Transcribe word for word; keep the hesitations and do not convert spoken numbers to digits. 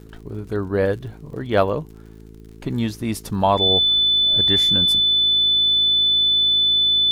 whether they're red or yellow. You can use these to model addition and subtraction.